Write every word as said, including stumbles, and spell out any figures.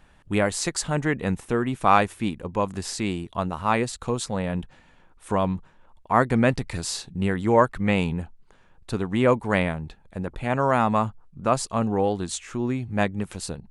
We are six hundred thirty-five feet above the sea on the highest coastland from Argamenticus near York, Maine, to the Rio Grande, and the panorama thus unrolled is truly magnificent.